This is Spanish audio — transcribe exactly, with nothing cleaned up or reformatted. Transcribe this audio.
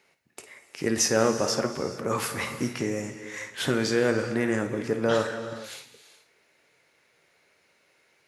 Que él se haga pasar por profe y que yo me lleve a los nenes a cualquier lado.